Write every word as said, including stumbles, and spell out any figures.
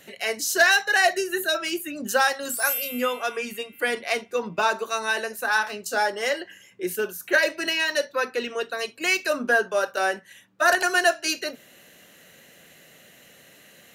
And syempre, this is Amazing Janus, ang inyong amazing friend. And kung bago ka nga lang sa aking channel, i-subscribe mo na yan at huwag kalimutang i-click ang bell button para naman updated